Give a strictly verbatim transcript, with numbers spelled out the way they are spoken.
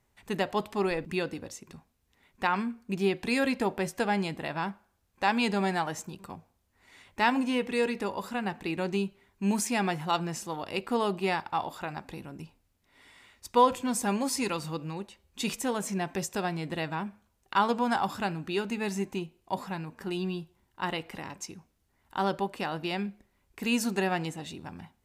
teda podporuje biodiverzitu. Tam, kde je prioritou pestovanie dreva, tam je doména lesníkov. Tam, kde je prioritou ochrana prírody, musia mať hlavné slovo ekológia a ochrana prírody. Spoločnosť sa musí rozhodnúť, či chce lesy na pestovanie dreva, alebo na ochranu biodiverzity, ochranu klímy a rekreáciu. Ale pokiaľ viem, krízu dreva nezažívame.